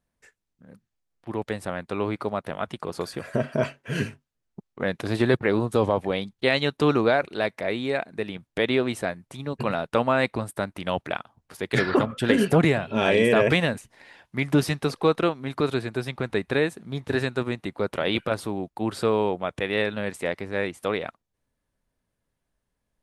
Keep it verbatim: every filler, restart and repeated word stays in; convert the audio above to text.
Puro pensamiento lógico matemático, socio. Bueno, entonces yo le pregunto, Papu, ¿en qué año tuvo lugar la caída del Imperio Bizantino con la toma de Constantinopla? Usted que le gusta mucho la historia, A ahí está ver, apenas. mil doscientos cuatro, mil cuatrocientos cincuenta y tres, mil trescientos veinticuatro. Ahí para su curso materia de la universidad que sea de historia.